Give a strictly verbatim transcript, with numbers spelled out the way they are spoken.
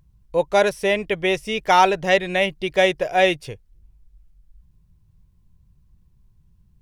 ओकर सेंट बेसी काल धरि नहि टिकैत अछि।